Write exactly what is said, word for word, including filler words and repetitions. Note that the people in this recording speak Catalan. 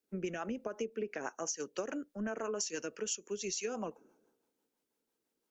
Un binomi pot implicar al seu torn una relació de pressuposició amb el